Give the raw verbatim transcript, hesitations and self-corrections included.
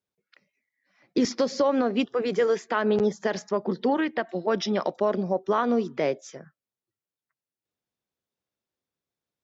І стосовно відповіді листа Міністерства культури та погодження опорного плану йдеться.